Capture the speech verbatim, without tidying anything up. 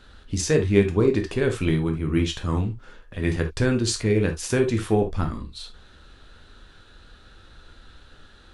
He said he had weighed it carefully when he reached home, and it had turned the scale at thirty-four pounds.